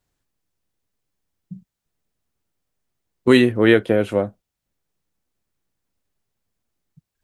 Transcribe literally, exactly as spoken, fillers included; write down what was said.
Oui, oui, ok, je vois.